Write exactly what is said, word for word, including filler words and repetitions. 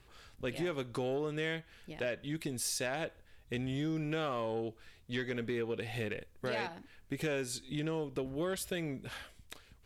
Like yeah. you have a goal in there yeah. that you can set and you know you're going to be able to hit it, right? Yeah. Because, you know, the worst thing